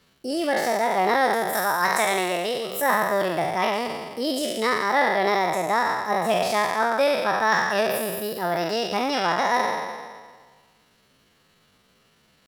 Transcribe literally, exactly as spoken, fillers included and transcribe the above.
ಈ ವರ್ಷದ ಗಣರಾಜ್ಯೋತ್ಸವ ಆಚರಣೆಯಲ್ಲಿ ಉತ್ಸಾಹ ತೋರಿದ್ದಕ್ಕಾಗಿ ಈಜಿಪ್ಟ್ನ ಅರಬ್ ಗಣರಾಜ್ಯದ ಅಧ್ಯಕ್ಷ ಅಬ್ದೆಲ್ ಫತಾಹ್ ಎಲ್ ಸಿಸಿ ಅವರಿಗೆ ಧನ್ಯವಾದ ಅರ್ಪಿಸಿದರು.